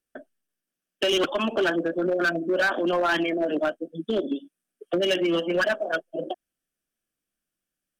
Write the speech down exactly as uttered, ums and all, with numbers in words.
Te digo, ¿cómo con la situación de una aventura uno va a madrugar sus estudios? Entonces les digo, si van a para